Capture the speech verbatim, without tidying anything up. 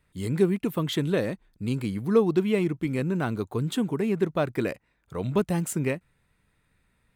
எங்க வீட்டு ஃபங்க்ஷன்ல நீங்க இவ்ளோ உதவியா இருப்பீங்கன்னு நாங்க கொஞ்சம் கூட எதிர்பார்க்கல, ரொம்ப தேங்க்ஸுங்க.